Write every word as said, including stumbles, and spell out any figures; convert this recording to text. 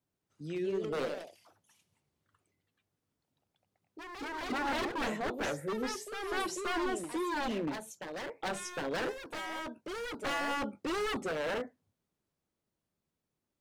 You with. You might help us. Who's the person on the scene? A speller. A speller. A builder. A builder.